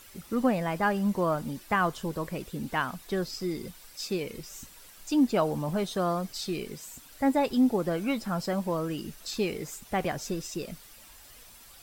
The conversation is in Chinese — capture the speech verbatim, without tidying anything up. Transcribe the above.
如果你来到英国，你到处都可以听到，就是 cheers。 敬酒我们会说 cheers， 但在英国的日常生活里 cheers 代表谢谢。